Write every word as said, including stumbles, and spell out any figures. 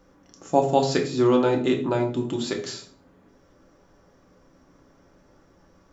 four four six zero nine eight nine two two six